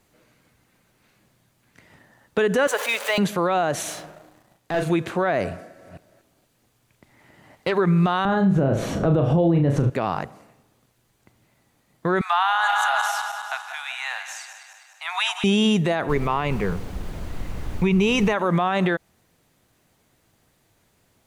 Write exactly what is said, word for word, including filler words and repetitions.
But it does a few things for us as we pray. It reminds us of the holiness of God. It reminds us of who He is. And we need that reminder. We need that reminder